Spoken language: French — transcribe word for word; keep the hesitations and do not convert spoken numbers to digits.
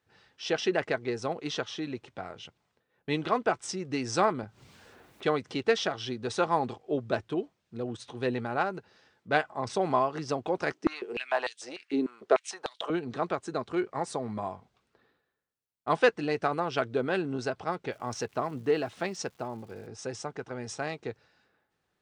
chercher la cargaison et chercher l'équipage. Mais une grande partie des hommes qui, ont, qui étaient chargés de se rendre au bateau, là où se trouvaient les malades, ben, en sont morts. Ils ont contracté la maladie et une partie d'entre eux, une grande partie d'entre eux en sont morts. En fait, l'intendant Jacques Demel nous apprend qu'en septembre, dès la fin septembre seize cent quatre-vingt-cinq,